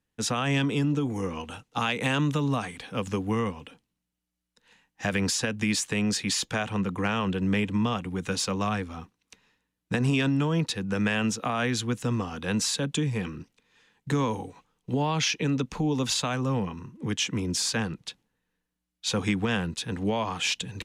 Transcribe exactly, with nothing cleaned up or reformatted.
As I am in the world, I am the light of the world." Having said these things, he spat on the ground and made mud with the saliva. Then he anointed the man's eyes with the mud and said to him, "Go, wash in the pool of Siloam," which means sent. So he went and washed and